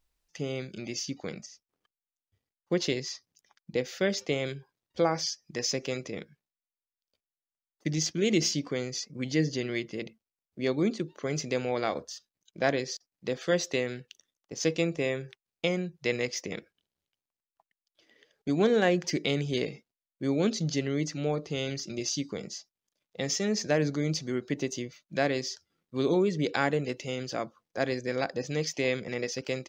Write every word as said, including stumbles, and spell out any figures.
term in the sequence, which is the first term plus the second term. To display the sequence we just generated, we are going to print them all out. That is, the first term, the second term, and the next term. We won't like to end here. We want to generate more terms in the sequence. And since that is going to be repetitive, that is, we'll always be adding the terms up. That is the, the next term and then the second